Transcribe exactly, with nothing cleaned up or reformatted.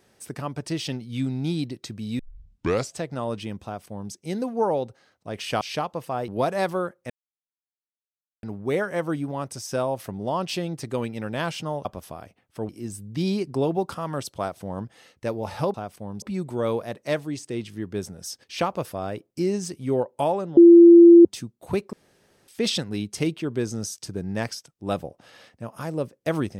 It's the competition you need to be using best technology and platforms in the world like Shop, Shopify, whatever and wherever you want to sell, from launching to going international. Shopify for is the global commerce platform that will help platforms you grow at every stage of your business. Shopify is your all-in-one to quickly, efficiently take your business to the next level. Now, I love everything